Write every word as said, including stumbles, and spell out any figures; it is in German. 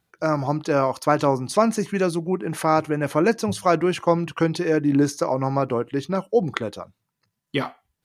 ähm, kommt er auch zwanzig zwanzig wieder so gut in Fahrt. Wenn er verletzungsfrei durchkommt, könnte er die Liste auch nochmal deutlich nach oben klettern. Ja,